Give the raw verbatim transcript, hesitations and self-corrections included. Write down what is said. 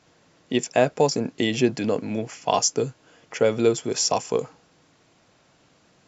if airports in Asia do not move faster travellers will suffer